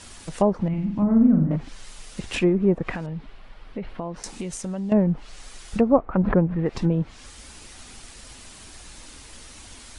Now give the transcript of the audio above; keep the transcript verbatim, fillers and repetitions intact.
A false name or a real name? If true, he is a canon. If false, he is some unknown. But of what consequence is it to me?